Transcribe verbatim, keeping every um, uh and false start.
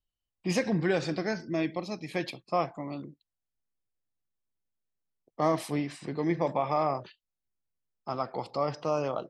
Sí se cumplió, siento que me di por satisfecho, ¿sabes? Con el, ah, fui, fui con mis papás a, a la costa esta de, Val-